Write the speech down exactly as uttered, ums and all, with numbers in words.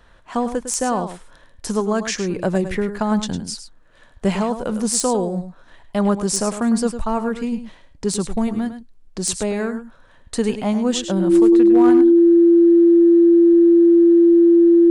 health itself, to the luxury of a pure conscience, the health of the soul, and with the sufferings of poverty, disappointment, despair, to the anguish of an afflicted one,